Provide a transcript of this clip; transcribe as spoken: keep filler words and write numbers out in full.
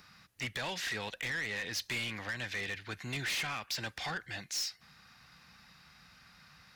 The Belfield area is being renovated with new shops and apartments.